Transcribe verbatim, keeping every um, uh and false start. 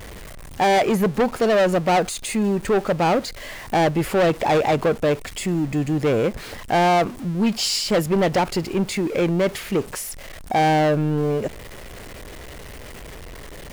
Uh, is the book that I was about to talk about uh, before I, I, I got back to Dudu there, uh, which has been adapted into a Netflix um,